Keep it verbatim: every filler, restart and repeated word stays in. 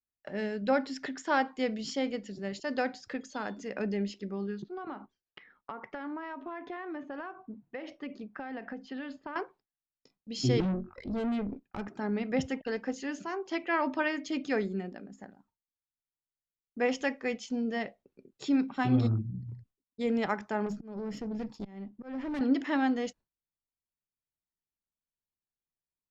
Eee, dört yüz kırk saat diye bir şey getirdiler işte. dört yüz kırk saati ödemiş gibi oluyorsun ama aktarma yaparken mesela beş dakikayla kaçırırsan bir Hı şey hı. yeni aktarmayı beş dakikayla kaçırırsan tekrar o parayı çekiyor yine de mesela. beş dakika içinde kim hangi Hıı. yeni aktarmasına ulaşabilir ki yani? Böyle hemen inip hemen değiş